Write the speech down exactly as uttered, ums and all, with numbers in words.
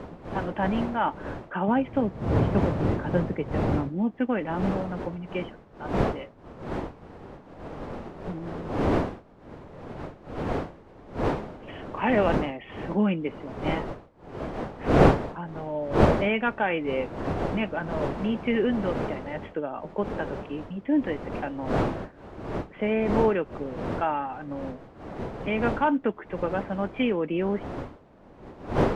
あの他人がかわいそうって一言で片付けちゃうのはものすごい乱暴なコミュニケーションだなって、うん、彼はねすごいんですよね。あの映画界で、ね、あのミートゥー運動みたいなやつが起こった時、ミートゥー運動でしたっけ、あの性暴力があの映画監督とかがその地位を利用して